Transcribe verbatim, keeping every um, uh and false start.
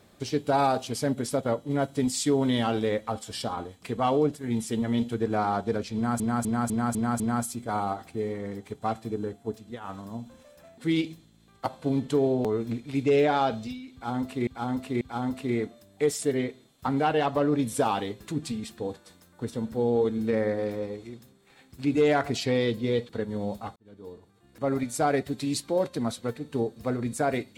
società c'è sempre stata un'attenzione alle, al sociale che va oltre l'insegnamento della, della ginnastica, ginnastica che, che parte del quotidiano, no? Qui appunto l'idea di anche, anche, anche essere, andare a valorizzare tutti gli sport, questa è un po' il, l'idea che c'è dietro il premio Aquila d'Oro. Valorizzare tutti gli sport, ma soprattutto valorizzare